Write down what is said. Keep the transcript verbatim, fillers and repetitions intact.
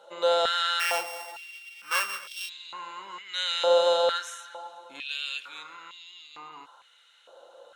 الناس إله